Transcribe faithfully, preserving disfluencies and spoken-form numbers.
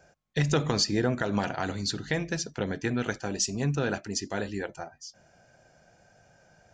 Estos consiguieron calmar a los insurgentes prometiendo el restablecimiento de las principales libertades.